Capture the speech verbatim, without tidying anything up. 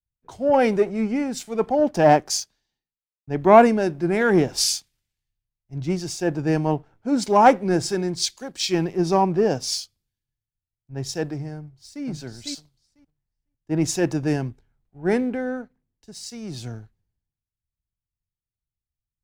coin that you use for the poll tax. They brought him a denarius. And Jesus said to them, well, whose likeness and inscription is on this? And they said to him, Caesar's. Then he said to them, render to Caesar